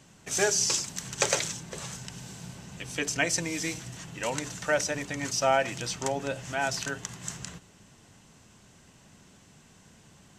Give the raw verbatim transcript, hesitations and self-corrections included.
Like this, it fits nice and easy. You don't need to press anything inside, you just roll the master.